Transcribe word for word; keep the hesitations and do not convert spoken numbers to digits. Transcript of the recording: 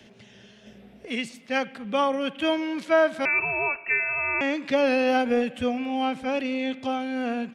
استكبرتم ففريقا كذبتم وفريقا